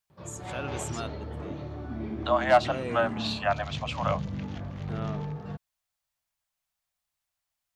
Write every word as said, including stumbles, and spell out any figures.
بس مش عارف اسمها البت دي. اه هي عشان أيوة. مش يعني مش مشهورة أوي. اه